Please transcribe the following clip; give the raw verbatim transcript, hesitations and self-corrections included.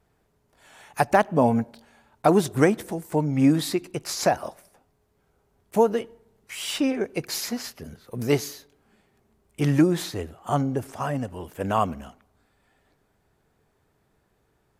At that moment, I was grateful for music itself, for the sheer existence of this elusive, undefinable phenomenon.